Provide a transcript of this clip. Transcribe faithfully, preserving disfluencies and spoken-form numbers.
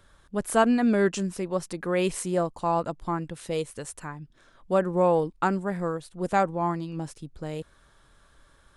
What sudden emergency was the Grey Seal called upon to face this time? What role, unrehearsed, without warning, must he play?